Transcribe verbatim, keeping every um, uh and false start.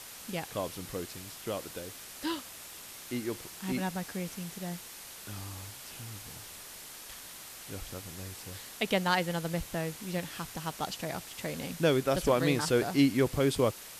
yeah. carbs and proteins throughout the day. Eat your. Pr- I haven't eat had my creatine today. Oh, terrible. You have to have it later. Again, that is another myth, though. You don't have to have that straight after training. No, that's what I mean. Really so eat your post-work.